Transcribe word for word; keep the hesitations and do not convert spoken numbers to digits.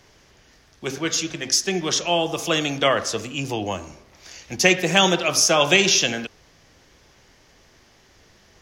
with which you can extinguish all the flaming darts of the evil one. And take the helmet of salvation and